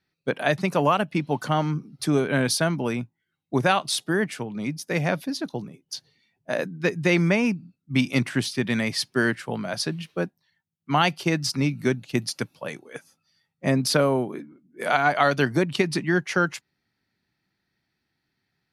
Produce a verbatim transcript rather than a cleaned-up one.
But I think a lot of people come to an assembly without spiritual needs. They have physical needs. Uh, they, they may be interested in a spiritual message, but my kids need good kids to play with. And so uh, are there good kids at your church?